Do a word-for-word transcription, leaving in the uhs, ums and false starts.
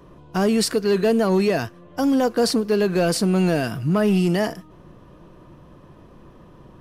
Ayos ka talaga, Naoya. Ang lakas mo talaga sa mga mahina.